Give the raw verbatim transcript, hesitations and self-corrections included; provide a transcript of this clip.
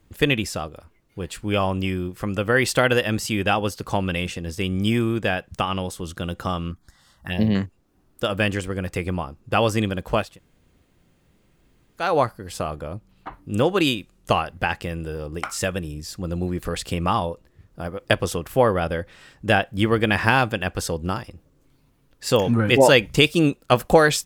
Infinity Saga, which we all knew from the very start of the M C U, that was the culmination, is they knew that Thanos was going to come and mm-hmm. the Avengers were going to take him on. That wasn't even a question. Skywalker Saga, nobody thought back in the late seventies when the movie first came out, uh, episode four rather, that you were going to have an episode nine. So right. it's well, like taking, of course,